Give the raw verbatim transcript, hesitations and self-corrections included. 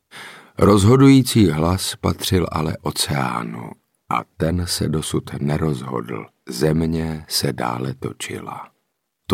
Rozhodující hlas patřil ale oceánu a ten se dosud nerozhodl. Země se dále točila.